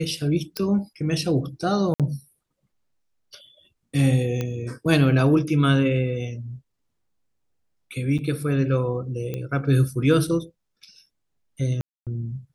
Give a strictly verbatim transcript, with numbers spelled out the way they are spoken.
que haya visto, que me haya gustado. Eh, bueno, la última de que vi que fue de lo de Rápidos y Furiosos.